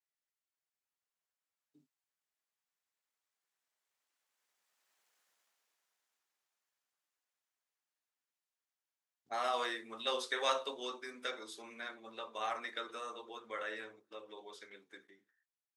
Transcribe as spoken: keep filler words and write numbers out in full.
हाँ भाई, मतलब उसके बाद तो बहुत दिन तक सुनने, मतलब बाहर निकलता था तो बहुत बड़ाई मतलब लोगों से मिलती थी।